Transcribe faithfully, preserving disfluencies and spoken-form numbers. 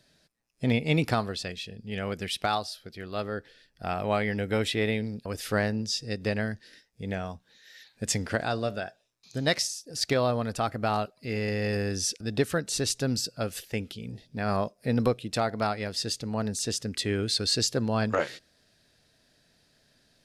Any any conversation, you know, with your spouse, with your lover, uh, while you're negotiating, with friends at dinner, you know, it's incredible. I love that. The next skill I want to talk about is the different systems of thinking. Now, in the book, you talk about you have system one and system two. So system one, right.